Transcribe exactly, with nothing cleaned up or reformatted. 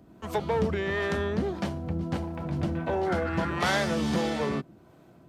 Foreboding. Oh, my mind is over.